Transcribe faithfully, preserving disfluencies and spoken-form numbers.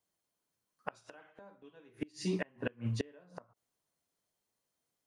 Es tracta d'un edifici entre mitgeres de planta rectangular.